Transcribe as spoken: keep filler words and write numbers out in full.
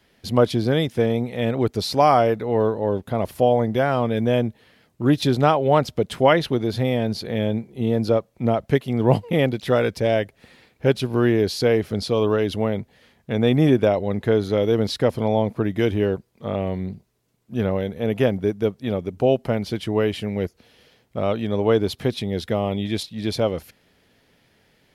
as much as anything, and with the slide or or kind of falling down, and then reaches not once but twice with his hands, and he ends up not picking the wrong hand to try to tag. Hechavarria is safe, and so the Rays win. And they needed that one because uh, they've been scuffing along pretty good here. Um, you know, and, and again, the, the you know the bullpen situation with uh, you know the way this pitching has gone, you just you just have a